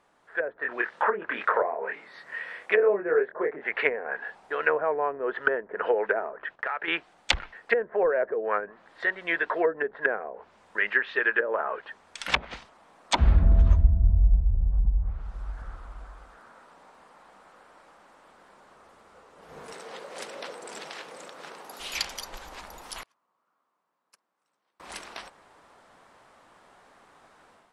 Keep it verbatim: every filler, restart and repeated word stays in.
Infested with creepy crawlies. Get over there as quick as you can. Don't know how long those men can hold out. Copy? ten four Echo one. Sending you the coordinates now. Ranger Citadel out.